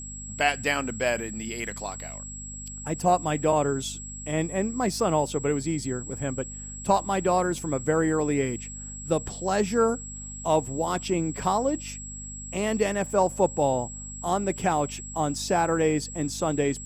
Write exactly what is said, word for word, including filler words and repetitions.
bat down to bed in the eight o'clock hour. I taught my daughters, and, and my son also, but it was easier with him, but taught my daughters from a very early age the pleasure of watching college and N F L football on the couch on Saturdays and Sundays